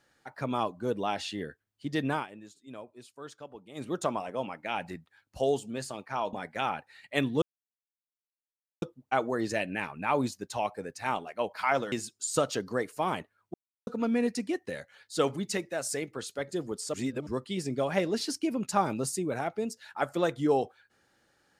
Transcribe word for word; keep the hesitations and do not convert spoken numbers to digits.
come out good last year. He did not. In his, you know, his first couple of games, we're talking about like, oh my God, did Poles miss on Kyle? My God. And look, look at where he's at now. Now he's the talk of the town. Like, oh, Kyler is such a great find. Well, it took him a minute to get there. So if we take that same perspective with some of the rookies and go, hey, let's just give him time. Let's see what happens. I feel like you'll